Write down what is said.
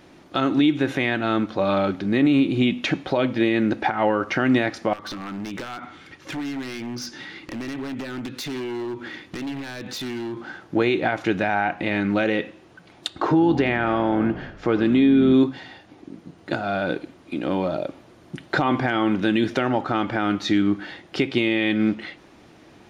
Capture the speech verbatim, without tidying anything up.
uh, leave the fan unplugged, and then he, he t- plugged it in, the power, turned the Xbox on, and he got three rings, and then it went down to two. Then you had to wait after that and let it cool down for the new, uh, you know, uh, compound, the new thermal compound to kick in,